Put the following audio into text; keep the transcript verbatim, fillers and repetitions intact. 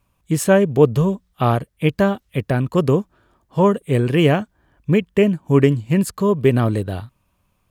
ᱤᱥᱟᱹᱭ, ᱵᱳᱫᱽᱫᱷᱚ ᱟᱨ ᱮᱴᱟᱜ ᱮᱴᱟᱱ ᱠᱚᱫᱚ ᱦᱚᱲ ᱮᱞ ᱨᱮᱭᱟᱜ ᱢᱤᱫᱴᱮᱱ ᱦᱩᱰᱤᱧ ᱦᱤᱸᱥ ᱠᱚ ᱵᱮᱱᱟᱣ ᱞᱮᱫᱟ ᱾